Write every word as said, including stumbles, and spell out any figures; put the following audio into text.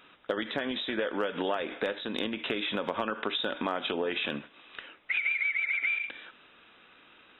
Every time you see that red light, that's an indication of one hundred percent modulation.